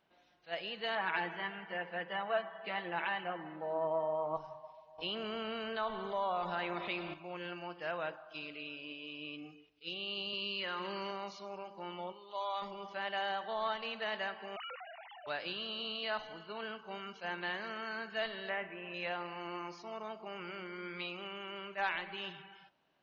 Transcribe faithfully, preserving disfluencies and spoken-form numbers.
فإذا عزمت فتوكل على الله إن الله يحب المتوكلين إن ينصركم الله فلا غالب لكم وإن يخذلكم فمن ذا الذي ينصركم من بعده